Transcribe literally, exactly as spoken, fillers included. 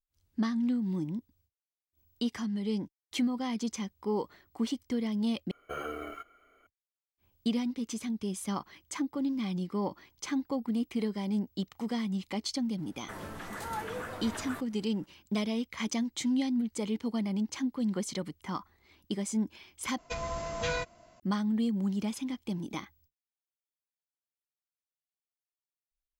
망루문. 이 건물은 규모가 아주 작고 고식도량의 이러한 배치 상태에서 창고는 아니고 창고군에 들어가는 입구가 아닐까 추정됩니다. 이 창고들은 나라의 가장 중요한 물자를 보관하는 창고인 것으로부터 이것은 사 망루의 문이라 생각됩니다.